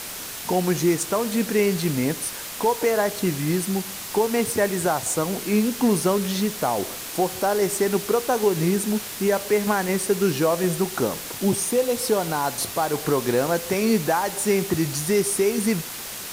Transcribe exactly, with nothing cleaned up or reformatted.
como gestão de empreendimentos, cooperativismo, comercialização e inclusão digital, fortalecendo o protagonismo e a permanência dos jovens no campo. Os selecionados para o programa têm idades entre dezesseis e